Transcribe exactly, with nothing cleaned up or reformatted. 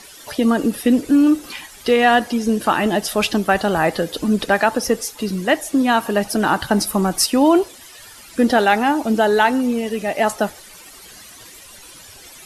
auch jemanden finden, der diesen Verein als Vorstand weiterleitet. Und da gab es jetzt diesem letzten Jahr vielleicht so eine Art Transformation. Günter Langer, unser langjähriger erster